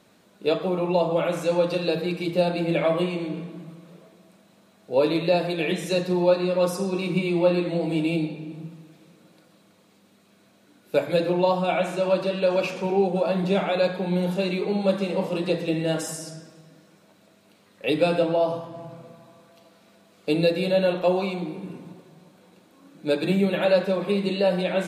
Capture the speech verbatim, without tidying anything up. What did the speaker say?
يقول الله عز وجل في كتابه العظيم: ولله العزة ولرسوله وللمؤمنين. فاحمدوا الله عز وجل واشكروه أن جعلكم من خير أمة أخرجت للناس. عباد الله، إن ديننا القويم مبني على توحيد الله عز